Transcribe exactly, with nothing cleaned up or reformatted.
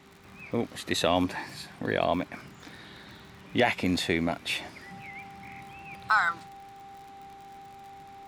Oh, it's disarmed. Let's rearm it. Yakking too much. Armed.